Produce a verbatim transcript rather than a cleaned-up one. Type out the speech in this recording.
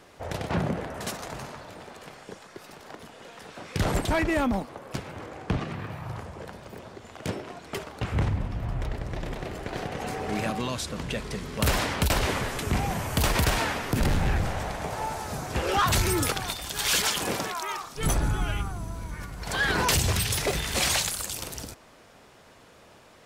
Tie the ammo! We have lost objective Butter.